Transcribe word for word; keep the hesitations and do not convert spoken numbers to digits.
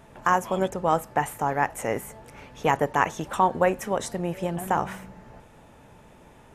As one of the world's best directors, he added that he can't wait to watch the movie himself.